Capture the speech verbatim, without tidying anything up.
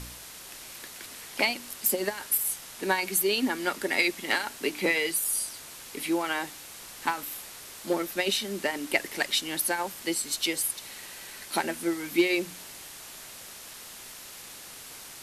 Okay, so that's the magazine. I'm not going to open it up because if you want to have more information, then get the collection yourself. This is just kind of a review.